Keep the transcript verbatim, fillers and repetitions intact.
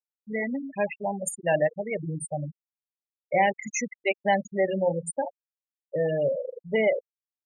beklentilerinin karşılanmasıyla alakalı ya bir insanın. Eğer küçük beklentilerin olursa e, ve